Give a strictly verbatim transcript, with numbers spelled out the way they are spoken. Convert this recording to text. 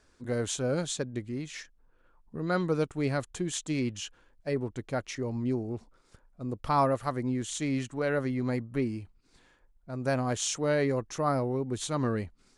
"Go, sir," said De Guiche. "Remember that we have two steeds able to catch your mule, and the power of having you seized wherever you may be, and then I swear your trial will be summary,